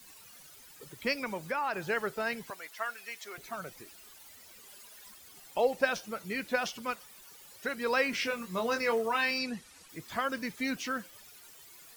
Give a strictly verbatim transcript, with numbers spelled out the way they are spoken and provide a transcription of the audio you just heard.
But the kingdom of God is everything from eternity to eternity. Old Testament, New Testament, tribulation, millennial reign, eternity future.